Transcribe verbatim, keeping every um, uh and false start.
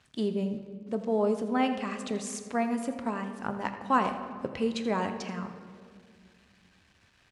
Even the boys of Lancaster sprang a surprise on that quiet but patriotic town.